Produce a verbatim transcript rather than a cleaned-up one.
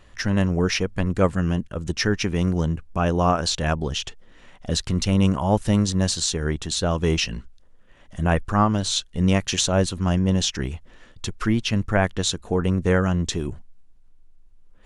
doctrine and worship and government of the Church of England by law established, as containing all things necessary to salvation. And I promise, in the exercise of my ministry, to preach and practice according thereunto.